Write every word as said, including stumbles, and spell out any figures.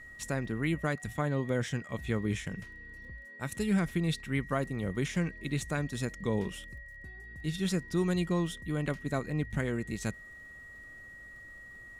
it's time to rewrite the final version of your vision. After you have finished rewriting your vision, it is time to set goals. If you set too many goals, you end up without any priorities at